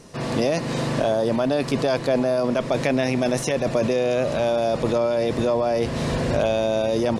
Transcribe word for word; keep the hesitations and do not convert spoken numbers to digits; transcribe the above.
Ya, uh, yang mana kita akan uh, mendapatkan khidmat nasihat daripada uh, pegawai-pegawai uh, yang